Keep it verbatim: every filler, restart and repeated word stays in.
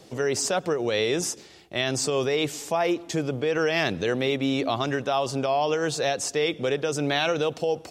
very separate ways. And so they fight to the bitter end. There may be one hundred thousand dollars at stake, but it doesn't matter. They'll pull,